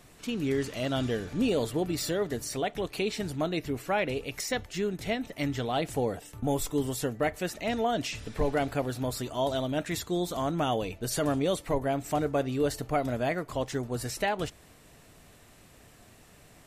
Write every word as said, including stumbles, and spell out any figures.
eighteen years and under. Meals will be served at select locations Monday through Friday except June tenth and July fourth. Most schools will serve breakfast and lunch. The program covers mostly all elementary schools on Maui. The Summer Meals Program, funded by the U S Department of Agriculture, was established